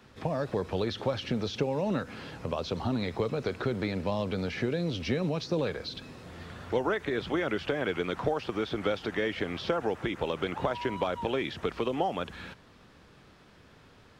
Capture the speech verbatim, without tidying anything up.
Park, where police questioned the store owner about some hunting equipment that could be involved in the shootings. Jim, what's the latest? Well, Rick, as we understand it, in the course of this investigation, several people have been questioned by police, but for the moment,